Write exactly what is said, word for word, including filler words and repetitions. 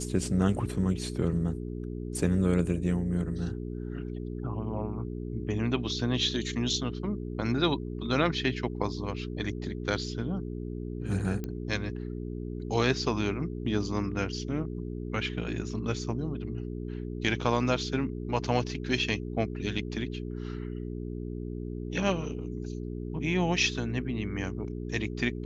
stresinden kurtulmak istiyorum ben. Senin de öyledir diye umuyorum ya. Tamam valla. Benim de bu sene işte üçüncü sınıfım. Bende de bu, bu dönem şey çok fazla var. Elektrik dersleri. Hı hı. Ee, yani O S alıyorum. Yazılım dersi. Başka yazılım dersi alıyor muydum ya? Geri kalan derslerim matematik ve şey komple elektrik. Ya bu iyi hoş da ne bileyim ya. Bu elektrik